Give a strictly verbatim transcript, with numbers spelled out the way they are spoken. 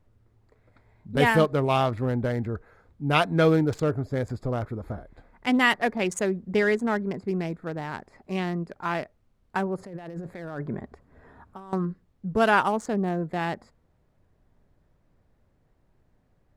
They yeah. felt their lives were in danger, not knowing the circumstances till after the fact. And that, okay, so there is an argument to be made for that, and I I will say that is a fair argument. Um, but I also know that